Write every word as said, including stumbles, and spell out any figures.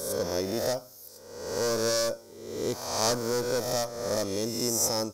भाई था और एक हार्ड वर्कर था, बड़ा मेहनती इंसान